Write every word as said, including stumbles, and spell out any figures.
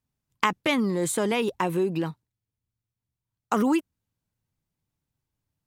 À peine le soleil aveuglant. Ruit